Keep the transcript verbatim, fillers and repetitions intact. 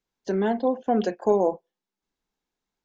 The metal from the core